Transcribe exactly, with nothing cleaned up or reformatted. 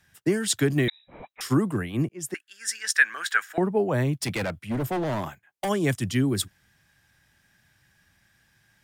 There's good news. TruGreen is the easiest and most affordable way to get a beautiful lawn. All you have to do is